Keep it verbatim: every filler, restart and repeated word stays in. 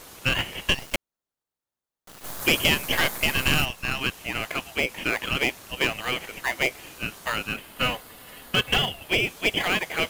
weekend trip in and out. Now it's, you know, a couple weeks. Actually, I'll be, I'll be on the road for three weeks as part of this. So, but no, we, we try to cover